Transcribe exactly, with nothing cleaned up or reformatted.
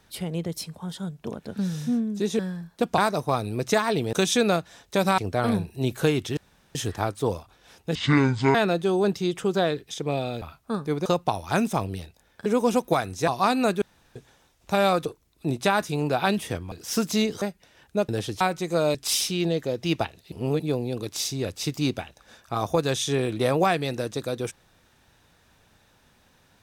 权利的情况是很多的。嗯，就是这爸的话，你们家里面，可是呢，叫他当然你可以指使他做。那现在呢，就问题出在什么？嗯，对不对？和保安方面，如果说管家、保安呢，就他要就你家庭的安全嘛，司机，那可能是他这个漆那个地板，用用用个漆啊，漆地板啊，或者是连外面的这个就是。